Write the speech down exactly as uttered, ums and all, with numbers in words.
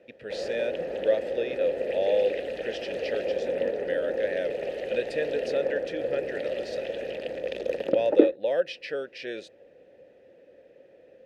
eighty percent roughly of all Christian churches in North America have an attendance under two hundred on a Sunday, while the large churches